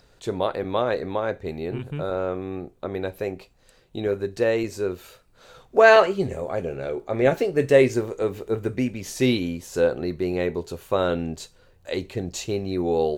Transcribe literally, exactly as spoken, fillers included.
To my, in my, in my opinion, mm-hmm. um, I mean, I think, you know, the days of, well, you know, I don't know. I mean, I think the days of, of, of the B B C certainly being able to fund a continual